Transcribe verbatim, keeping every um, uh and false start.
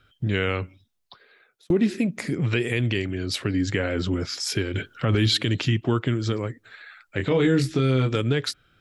Yeah. So what do you think the end game is for these guys with Sid? Are they just going to keep working? Is it like, like, oh, here's the the next